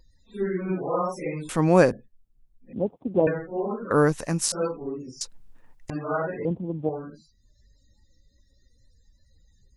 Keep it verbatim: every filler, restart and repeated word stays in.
To remove oil stains from wood. Mix together earth and soap leaves and rub it into the boards.